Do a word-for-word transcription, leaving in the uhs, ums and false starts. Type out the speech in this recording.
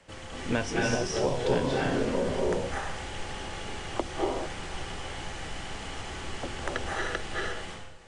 Message twelve times.